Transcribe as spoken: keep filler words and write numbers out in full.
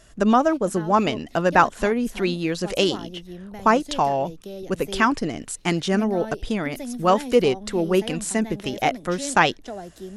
The mother was a woman of about thirty-three years of age, quite tall, with a countenance and general appearance well fitted to awaken sympathy at first sight.